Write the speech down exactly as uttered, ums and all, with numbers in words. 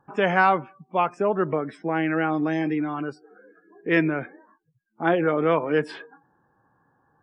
to have box elder bugs flying around landing on us in the, I don't know, it's,